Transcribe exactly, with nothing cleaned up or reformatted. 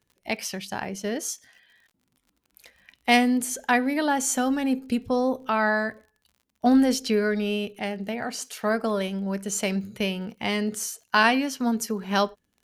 exercises. And I realized so many people are on this journey and they are struggling with the same thing. And I just want to help